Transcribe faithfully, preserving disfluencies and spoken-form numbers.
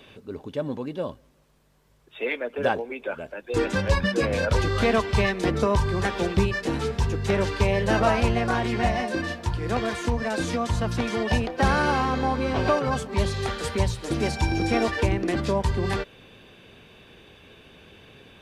¿Lo escuchamos un poquito? Sí, meté la cumbita. Meté, meté. Yo quiero que me toque una cumbita, yo quiero que la baile Maribel, quiero ver su graciosa figurita moviendo los pies, los pies, los pies. Yo quiero que me toque una